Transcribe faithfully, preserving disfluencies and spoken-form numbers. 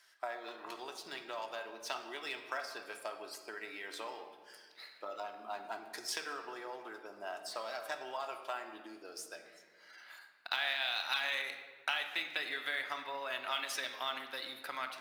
I was listening to all that. It would sound really impressive if I was thirty years old, but I'm, I'm, I'm considerably older than that. So I've had a lot of time to do those things. I, uh, I, I think that you're very humble, and honestly, I'm honored that you've come out to